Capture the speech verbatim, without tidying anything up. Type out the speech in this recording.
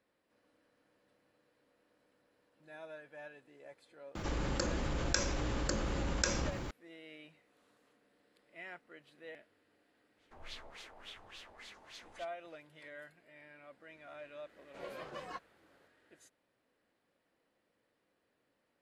Now that I've added the extra, check the amperage there. It's idling here, and I'll bring the idle up a little bit. It's